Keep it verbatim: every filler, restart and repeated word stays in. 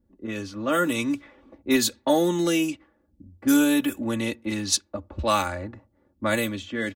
is learning is only good when it is applied. My name is Jared